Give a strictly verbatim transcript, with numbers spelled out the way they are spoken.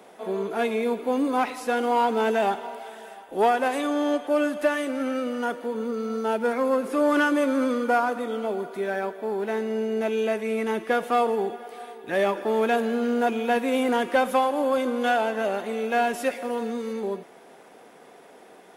أيكم أحسن عملا ولئن قلت إنكم مبعوثون من بعد الموت ليقولن الذين كفروا ليقولن الذين كفروا إن هذا إلا سحر مبين.